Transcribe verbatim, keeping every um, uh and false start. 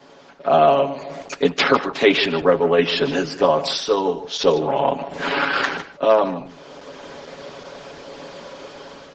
um, interpretation of Revelation has gone so, so wrong. Um,